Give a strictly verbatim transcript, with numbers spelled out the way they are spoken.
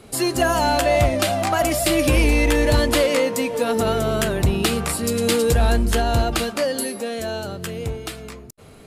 जावे परसी हीर रांझे दी कहानी च रांझा बदल गया वे।